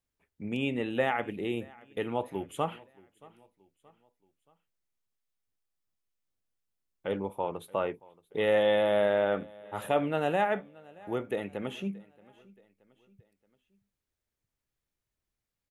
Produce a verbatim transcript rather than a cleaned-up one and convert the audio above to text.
مين اللاعب الايه المطلوب، صح؟ حلو خالص. طيب آه هخمن انا لاعب وابدأ انت، ماشي؟